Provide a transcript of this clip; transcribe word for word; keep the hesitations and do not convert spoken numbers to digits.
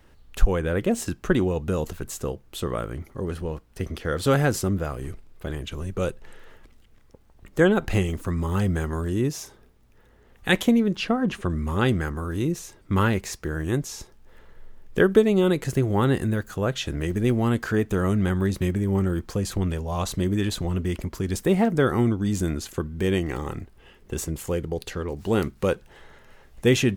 toy that I guess is pretty well built if it's still surviving or was well taken care of. So it has some value financially, but they're not paying for my memories. And I can't even charge for my memories, my experience. They're bidding on it because they want it in their collection. Maybe they want to create their own memories. Maybe they want to replace one they lost. Maybe they just want to be a completist. They have their own reasons for bidding on this inflatable turtle blimp, but they should